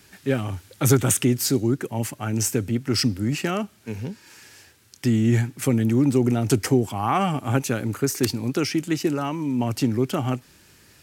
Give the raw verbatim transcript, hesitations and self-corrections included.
Ja, also das geht zurück auf eines der biblischen Bücher. Mhm. Die von den Juden sogenannte Tora hat ja im Christlichen unterschiedliche Namen. Martin Luther hat